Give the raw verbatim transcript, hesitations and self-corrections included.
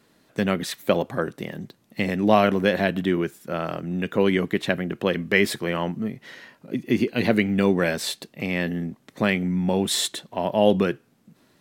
the Nuggets fell apart at the end. And a lot of that had to do with um, Nikola Jokic having to play basically all, having no rest and playing most, all, all but